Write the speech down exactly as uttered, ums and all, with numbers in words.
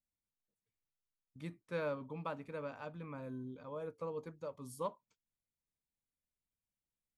جيت آه، جم بعد كده بقى قبل ما الاوائل الطلبه تبدا بالظبط.